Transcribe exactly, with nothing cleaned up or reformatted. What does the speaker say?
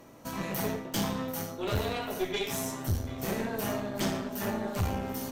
Ulangnya kan lebih mix.